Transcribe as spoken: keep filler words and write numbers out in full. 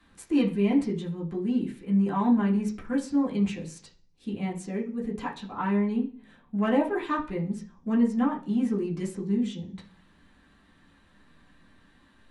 "What's the advantage of a belief in the Almighty's personal interest?" he answered with a touch of irony. "Whatever happens, one is not easily disillusioned."